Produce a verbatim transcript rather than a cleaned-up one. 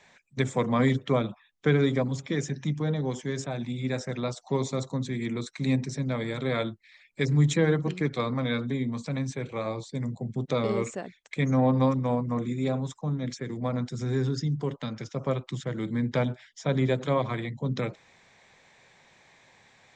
de forma virtual. Pero digamos que ese tipo de negocio de salir, hacer las cosas, conseguir los clientes en la vida real, es muy chévere porque Sí, de todas maneras vivimos tan encerrados en un computador exacto. que no, no, no, no lidiamos con el ser humano. Entonces eso es importante hasta para tu salud mental, salir a trabajar y encontrar